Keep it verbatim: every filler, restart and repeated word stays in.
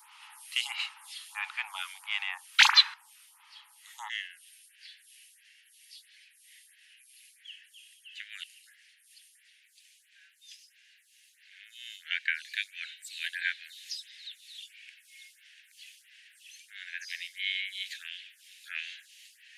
ที่เดินขึ้นมาเมื่อกี้เนี่ยอากาศข้างบนสวยนะครับผมก็จะเป็นอย่างนี้เขาเขา